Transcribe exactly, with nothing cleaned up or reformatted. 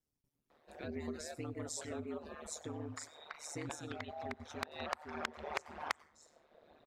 And then his fingers slowly over the stones, sensing the temperature of the floor.